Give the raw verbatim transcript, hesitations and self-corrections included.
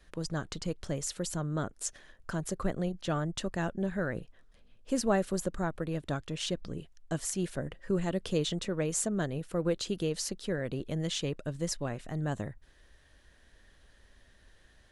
was not to take place for some months. Consequently, John took out in a hurry. His wife was the property of Doctor Shipley, of Seaford, who had occasion to raise some money for which he gave security in the shape of this wife and mother.